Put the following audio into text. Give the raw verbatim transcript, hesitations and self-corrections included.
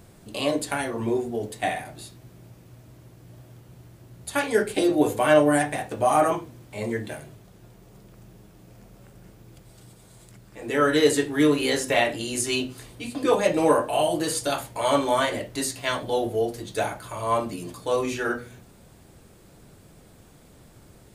anti-removable tabs. Tighten your cable with vinyl wrap at the bottom and you're done. And there it is. It really is that easy. You can go ahead and order all this stuff online at discount low voltage dot com. The enclosure,